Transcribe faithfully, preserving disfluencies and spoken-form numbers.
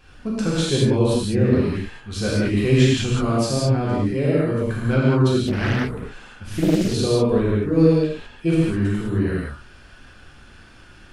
What touched him most nearly was that the occasion took on somehow the air of a commemorative banquet, a feast to celebrate a brilliant, if brief, career.